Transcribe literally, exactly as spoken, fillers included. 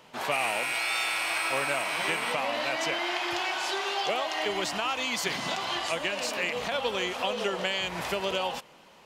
Fouled. Or no, didn't foul him. That's it. Well, it was not easy against a heavily undermanned Philadelphia.